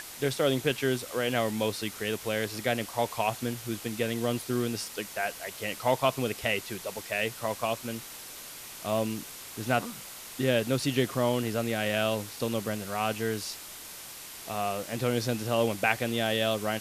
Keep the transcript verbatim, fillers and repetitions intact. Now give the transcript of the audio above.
their starting pitchers right now are mostly creative players. There's a guy named Carl Kaufman who's been getting runs through in this like that. I can't. Carl Kaufman with a K too, double K. Carl Kaufman. Um, there's not. Yeah, no C J Cron. He's on the I L. Still no Brendan Rodgers. Uh, Antonio Santatello went back on the I L. Ryan